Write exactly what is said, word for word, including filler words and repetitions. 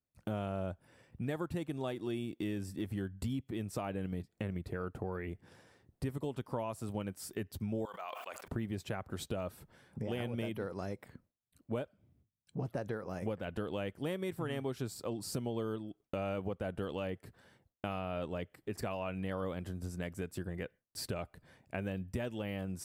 Uh, never taken lightly is if you're deep inside enemy enemy territory. Difficult to cross is when it's it's more about like the previous chapter stuff. Yeah, Land what made that dirt like. What? What that dirt like? What that dirt like? Land made for mm-hmm. an ambush is similar. Uh, what that dirt like? Uh, like it's got a lot of narrow entrances and exits. You're gonna get stuck. And then Deadlands